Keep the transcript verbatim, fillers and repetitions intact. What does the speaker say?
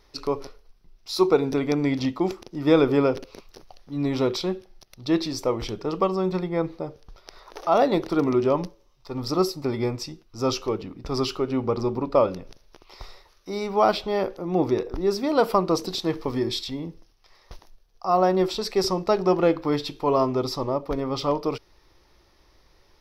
super inteligentnych dzików i wiele, wiele innych rzeczy. Dzieci stały się też bardzo inteligentne, ale niektórym ludziom ten wzrost inteligencji zaszkodził i to zaszkodził bardzo brutalnie. I właśnie mówię, jest wiele fantastycznych powieści, ale nie wszystkie są tak dobre jak powieści Paula Andersona, ponieważ autor